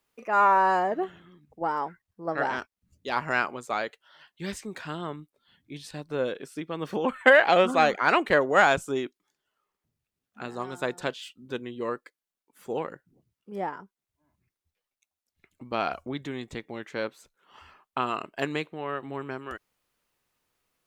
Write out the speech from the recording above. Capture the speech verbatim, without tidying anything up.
God. Wow. Love her that. Aunt, yeah, her aunt was like, you guys can come. You just have to sleep on the floor. I was like, I don't care where I sleep. As long as I touch the New York floor. Yeah. But we do need to take more trips. Um, and make more more memories.